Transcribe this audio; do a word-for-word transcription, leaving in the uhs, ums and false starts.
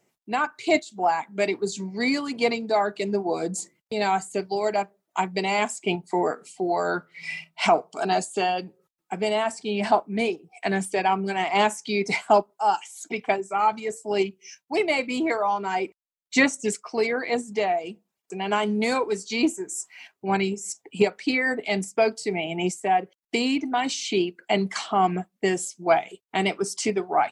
not pitch black, but it was really getting dark in the woods. You know, I said, Lord, I've, I've been asking for, for help. And I said, I've been asking you to help me. And I said, I'm going to ask you to help us, because obviously we may be here all night, just as clear as day. And then I knew it was Jesus when he, he appeared and spoke to me. And he said, feed my sheep and come this way. And it was to the right.